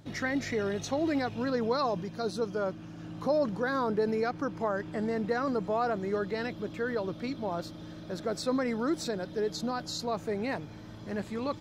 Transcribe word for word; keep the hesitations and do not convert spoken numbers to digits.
trench here, and it's holding up really well because of the cold ground in the upper part, and then down the bottom, the organic material, the peat moss, has got so many roots in it that it's not sloughing in. And if you look